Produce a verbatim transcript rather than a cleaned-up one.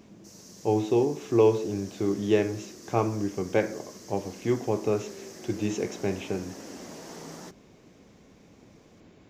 Also, flows into E Ms come with a back of a few quarters to this expansion.